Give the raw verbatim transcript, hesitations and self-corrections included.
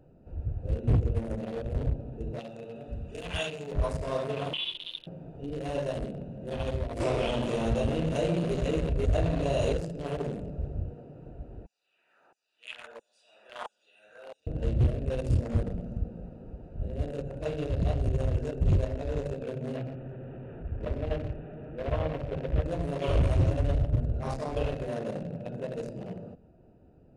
يعرف أصابعهم في آذانهم يعرف أصابعهم في آذانهم أي بحيث بألا يسمعون يعرف أصابعهم في آذانهم أي بألا يسمعون. لأن تتخيل الآن إذا نزلت إلى حلوة العلمية والناس يرونك تتكلم يرون أصابعك في آذانهم ألا يسمعون.